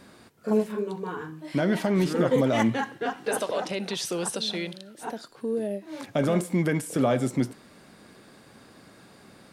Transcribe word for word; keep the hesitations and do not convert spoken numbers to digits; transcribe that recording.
Komm, wir fangen nochmal an. Nein, wir fangen nicht nochmal an. Das ist doch authentisch so, ist doch schön. Ist doch cool. Ansonsten, wenn es zu leise ist, müsst